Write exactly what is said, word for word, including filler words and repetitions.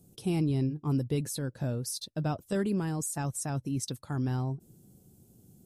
Canyon on the Big Sur coast, about thirty miles south-southeast of Carmel.